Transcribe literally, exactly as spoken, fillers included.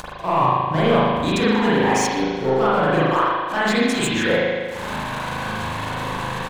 哦，没有，一阵梦里来袭，我挂断了电话，翻身继续睡。